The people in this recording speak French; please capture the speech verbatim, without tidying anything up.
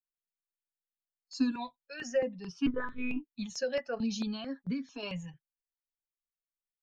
Selon Eusèbe de Césarée, il serait originaire d'Éphèse.